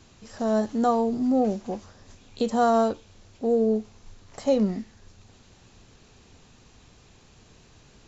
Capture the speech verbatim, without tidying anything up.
no move, it will come.